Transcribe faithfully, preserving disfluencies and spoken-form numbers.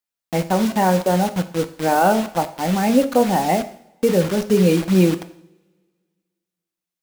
Hãy sống sao cho nó thật rực rỡ và thoải mái nhất có thể, chứ đừng có suy nghĩ nhiều.